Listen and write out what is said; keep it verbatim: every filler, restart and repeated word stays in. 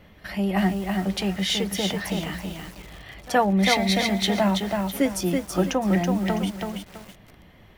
黑暗和这个世界的黑暗，叫我们深深的知道自己和众人都